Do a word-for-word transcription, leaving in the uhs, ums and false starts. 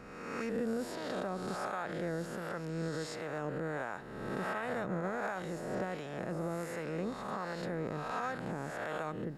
Mister Doctor Scott Garrison from the University of Alberta. To find out more about his study, as well as a linked commentary and podcast by Doctor